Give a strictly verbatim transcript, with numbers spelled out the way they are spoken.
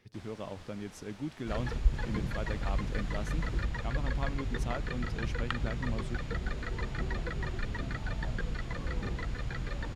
Die Hörer auch dann jetzt äh, gut gelaunt in den Freitagabend entlassen. Wir haben noch ein paar Minuten Zeit und äh, sprechen gleich nochmal so.